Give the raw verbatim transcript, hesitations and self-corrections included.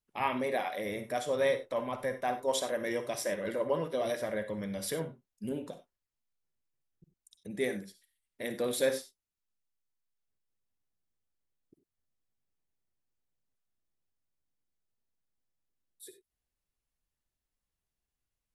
Ah, mira, eh, en caso de tómate tal cosa, remedio casero, el robot no te va a dar esa recomendación, nunca, ¿entiendes? Entonces, sí,